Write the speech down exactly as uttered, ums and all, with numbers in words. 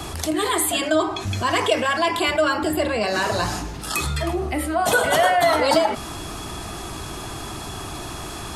¿Qué andan haciendo? Van a quebrar la candle antes de regalarla. It smells good. Huele